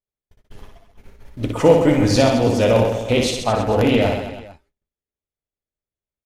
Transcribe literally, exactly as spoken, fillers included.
The crop ring resembles that of H. arborea.